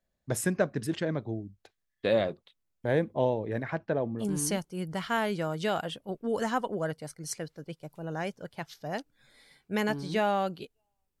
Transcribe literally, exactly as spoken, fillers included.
بس انت ما بتبذلش اي مجهود. قاعد فاهم؟ اه يعني حتى لو inser att det är det här jag gör och, och det här var året jag skulle sluta dricka Cola Light och kaffe, men att mm. jag